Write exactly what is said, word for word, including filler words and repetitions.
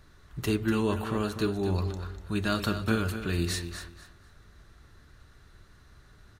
They blow across the world without a birthplace.